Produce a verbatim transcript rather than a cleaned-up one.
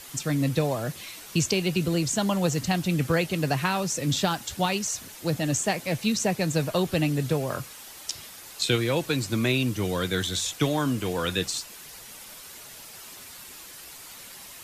answering the door. He stated he believes someone was attempting to break into the house and shot twice within a, sec- a few seconds of opening the door. So he opens the main door. There's a storm door that's